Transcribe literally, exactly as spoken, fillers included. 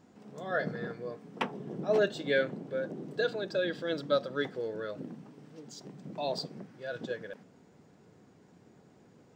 Alright, man, well, I'll let you go, but definitely tell your friends about the recoil reel. It's awesome. You gotta check it out.